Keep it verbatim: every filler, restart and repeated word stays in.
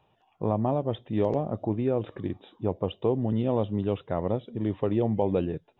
La mala bestiola acudia als crits, i el pastor munyia les millors cabres i li oferia un bol de llet.